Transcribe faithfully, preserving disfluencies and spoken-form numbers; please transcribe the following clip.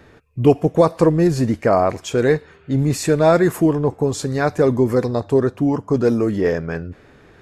Dopo quattro mesi di carcere, i missionari furono consegnati al governatore turco dello Yemen.